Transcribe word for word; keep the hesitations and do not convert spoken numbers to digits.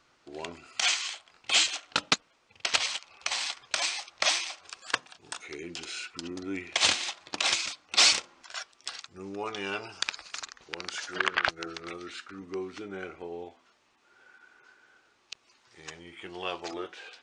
One. Okay, just screw the new one in. One screw, and there's another screw goes in that hole. And you can level it.